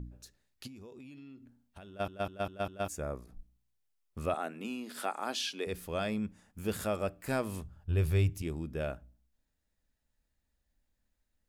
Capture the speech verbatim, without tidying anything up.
כי הועיל הלצב. ואני חעש לאפרים, וחרקב לבית יהודה.